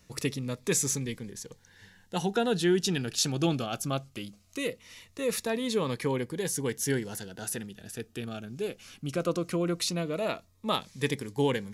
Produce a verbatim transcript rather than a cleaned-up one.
目的になって進んでいくんですよ。だ他のじゅういちにんの騎士もどんどん集まっていって、でふたり以上の協力ですごい強い技が出せるみたいな設定もあるんで、味方と協力しながら、まあ、出てくるゴーレム